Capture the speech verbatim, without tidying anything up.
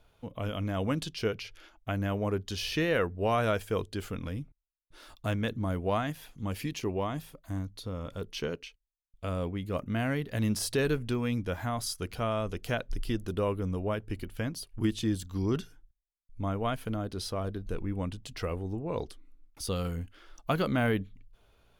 I, I now went to church. I now wanted to share why I felt differently. I met my wife, my future wife, at uh, at church. Uh, we got married, and instead of doing the house, the car, the cat, the kid, the dog, and the white picket fence, which is good, my wife and I decided that we wanted to travel the world. So I got married